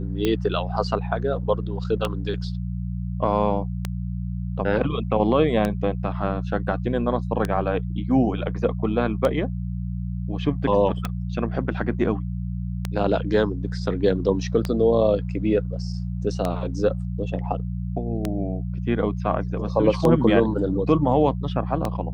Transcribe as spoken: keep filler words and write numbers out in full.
إن يقتل أو حصل حاجة برضه واخدها من ديكستر. اه طب فاهم؟ حلو، انت والله يعني انت انت ح- شجعتني ان انا اتفرج على يو الاجزاء كلها الباقيه وشوف اه ديكستر ده عشان انا بحب الحاجات دي قوي. لا لا جامد، ديكستر جامد. هو مشكلته إن هو كبير، بس تسع أجزاء في اتناشر حلقة. اوه كتير قوي تسع اجزاء، بس مش خلصتهم مهم يعني. كلهم من المتعة. طول ما هو اتناشر حلقه خلاص.